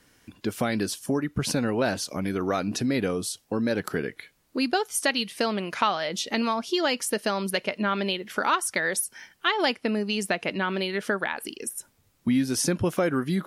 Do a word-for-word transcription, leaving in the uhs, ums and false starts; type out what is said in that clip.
defined as forty percent or less on either Rotten Tomatoes or Metacritic. We both studied film in college, and while he likes the films that get nominated for Oscars, I like the movies that get nominated for Razzies. We use a simplified review